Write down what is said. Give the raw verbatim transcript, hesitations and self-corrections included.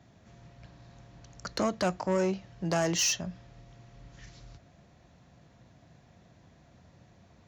кто такой дальше